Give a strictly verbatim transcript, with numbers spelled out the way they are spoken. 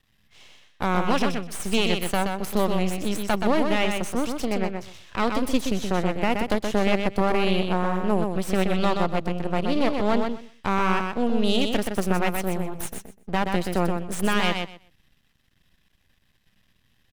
А, можем свериться условно и с тобой, да, и со слушателями. Аутентичный человек, да, это тот человек, который, а, ну, мы сегодня много об этом говорили, он а, умеет распознавать свои эмоции, да, то есть он знает,